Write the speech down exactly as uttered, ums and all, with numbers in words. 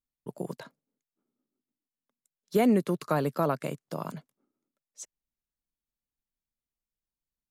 joulukuuta. Jenny tutkaili kalakeittoaan.